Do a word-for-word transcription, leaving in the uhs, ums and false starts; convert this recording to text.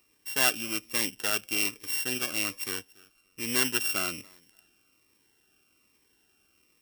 thought you would think God gave a single answer. Remember, sons,